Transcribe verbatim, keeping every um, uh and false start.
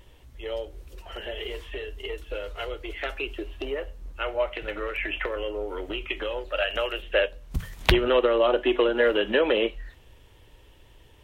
You know, it's it, it's. Uh, I would be happy to see it. I walked in the grocery store a little over a week ago, but I noticed that even though there are a lot of people in there that knew me,